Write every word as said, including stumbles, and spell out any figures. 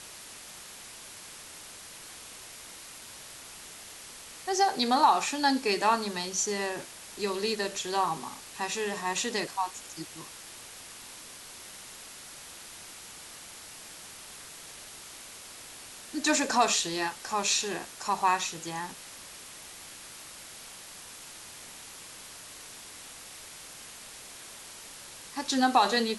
那像你们老师能给到你们一些有力的指导吗？还是还是得靠自己做？那就是靠实验、靠试、靠花时间。他只能保证你